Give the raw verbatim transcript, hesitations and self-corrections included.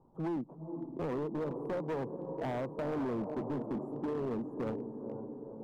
sweet. You know, we have several uh, families that just experienced uh,